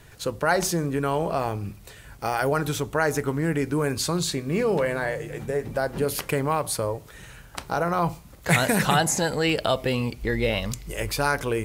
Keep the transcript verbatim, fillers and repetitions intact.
Surprising, you know, um, uh, I wanted to surprise the community doing something new, and I they, that just came up. So I don't know. Con- constantly upping your game. Yeah, exactly.